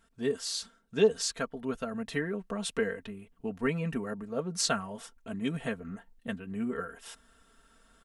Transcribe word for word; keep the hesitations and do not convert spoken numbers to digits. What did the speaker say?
This, this, coupled with our material prosperity, will bring into our beloved South a new heaven and a new earth.